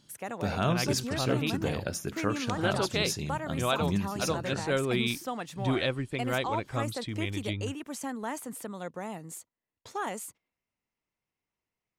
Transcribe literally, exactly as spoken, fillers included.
Getaway. The house is preserved today as the Churchill House that's okay. Museum. You know, I don't, I don't necessarily so much do everything right when it comes to managing. eighty percent less than similar brands. Plus,